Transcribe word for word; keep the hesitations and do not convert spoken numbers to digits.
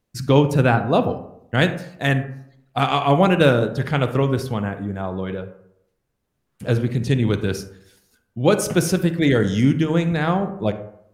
go to that level, right? And I, I wanted to, to kind of throw this one at you now, Loida, as we continue with this. What specifically are you doing now, like